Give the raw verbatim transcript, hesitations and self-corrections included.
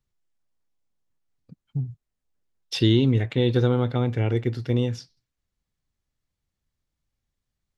Sí, mira que yo también me acabo de enterar de que tú tenías.